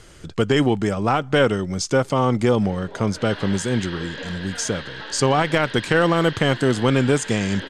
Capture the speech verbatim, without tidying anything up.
but they will be a lot better when Stephon Gilmore comes back from his injury in week seven. So I got the Carolina Panthers winning this game